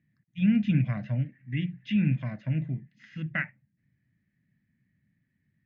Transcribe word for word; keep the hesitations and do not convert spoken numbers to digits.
因进化虫为进化虫科齿板。